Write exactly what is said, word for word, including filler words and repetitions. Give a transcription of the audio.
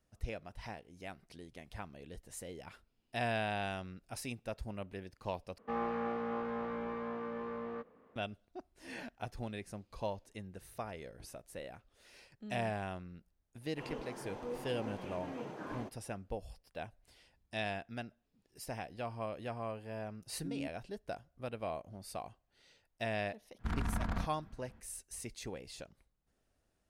temat här egentligen, kan man ju lite säga. Eh, alltså inte att hon har blivit katad, men att hon är liksom caught in the fire, så att säga. Mm. Eh, videoklipp läggs upp, fyra minuter lång. Hon tar sen bort det. Eh, men så här, jag har, jag har eh, summerat lite vad det var hon sa. Eh, it's a complex situation.